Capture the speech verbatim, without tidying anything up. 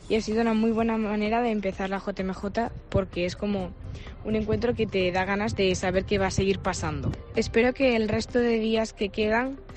Y ha sido una muy buena manera de empezar la J M J porque es como un encuentro que te da ganas de saber qué va a seguir pasando. Espero que el resto de días que quedan